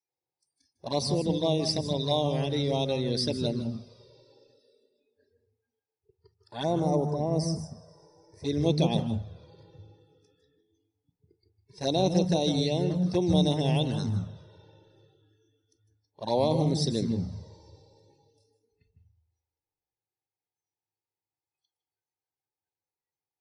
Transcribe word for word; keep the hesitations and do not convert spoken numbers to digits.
رسول الله صلى الله عليه وعلى وسلم عام أوطاس في المتعة ثلاثة أيام ثم نهى عنها، رواه مسلم.